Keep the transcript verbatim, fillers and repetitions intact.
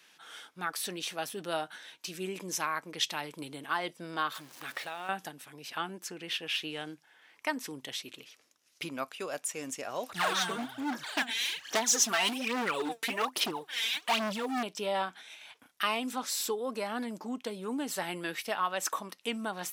Magst du nicht was über die wilden Sagengestalten in den Alpen machen? Na klar, dann fange ich an zu recherchieren. Ganz unterschiedlich. Pinocchio erzählen Sie auch? Drei Stunden? Das ist mein Hero, Pinocchio. Ein Junge, der einfach so gern ein guter Junge sein möchte, aber es kommt immer was